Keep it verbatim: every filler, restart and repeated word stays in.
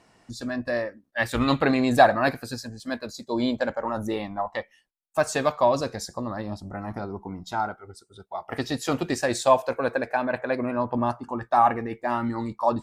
semplicemente, adesso non per minimizzare, ma non è che fosse semplicemente il sito internet per un'azienda, ok? Faceva cose che secondo me io non saprei neanche da dove cominciare per queste cose qua, perché ci sono tutti, sai, i software con le telecamere che leggono in automatico le targhe dei camion, i codici,